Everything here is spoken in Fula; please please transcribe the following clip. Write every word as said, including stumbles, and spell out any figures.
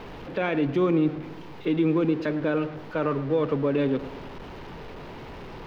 taade joni eɗi goni caggal carotte goto boɗejo